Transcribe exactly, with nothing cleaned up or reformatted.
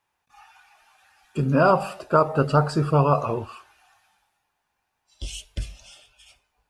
Genervt gab der Taxifahrer auf.